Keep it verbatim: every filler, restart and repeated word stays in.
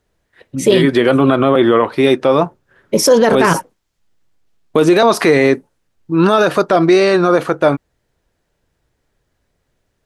Sí, llegando una nueva ideología y todo, eso es verdad. pues, pues digamos que no le fue tan bien, no le fue tan